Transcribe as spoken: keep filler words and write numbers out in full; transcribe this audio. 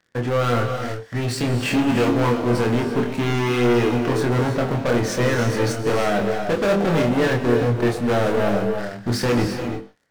de, uma, de um incentivo de alguma coisa ali, porque o torcedor não está comparecendo, às vezes pela, até pela correria, né, pelo contexto da, da, do C L T.